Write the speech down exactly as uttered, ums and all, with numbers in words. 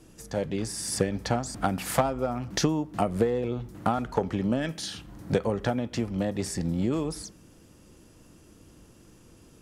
studies centers and further to avail and complement the alternative medicine use